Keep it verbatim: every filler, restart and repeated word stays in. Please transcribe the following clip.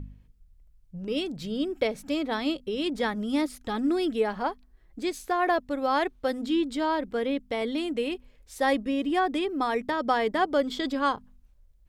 में जीन टैस्टें राहें एह् जान्नियै सटन्न होई गेआ हा जे साढ़ा परोआर पं'जी ज्हार ब'रे पैह्लें दे साइबेरिया दे माल्टा बाय दा बंशज हा।